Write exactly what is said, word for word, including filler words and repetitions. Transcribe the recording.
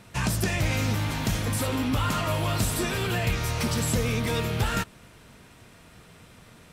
I stay and tomorrow was too late. Could you say goodbye?